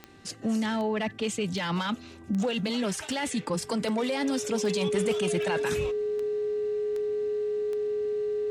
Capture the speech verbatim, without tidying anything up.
una obra que se llama Vuelven los clásicos. Contémosle a nuestros oyentes de qué se trata.